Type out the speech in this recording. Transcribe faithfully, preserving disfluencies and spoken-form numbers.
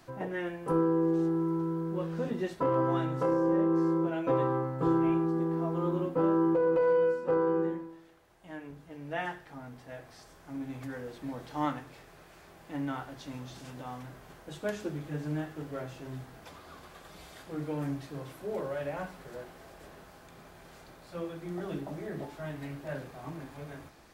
And then what could have just been one six, but I'm going to change the color a little bit. And in that context, I'm going to hear it as more tonic and not a change to the dominant. Especially because in that progression, we're going to a four right after it. So it would be really weird to try and make that a dominant, wouldn't it?